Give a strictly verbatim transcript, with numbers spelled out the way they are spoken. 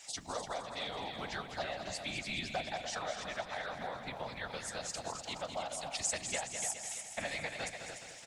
to grow revenue? Would your plan just be to use that extra revenue to hire more people in your business to work even less? And she said yes. And I think at this